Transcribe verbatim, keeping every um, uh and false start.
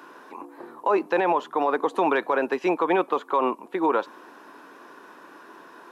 Hoy tenemos, como de costumbre, cuarenta y cinco minutos con figuras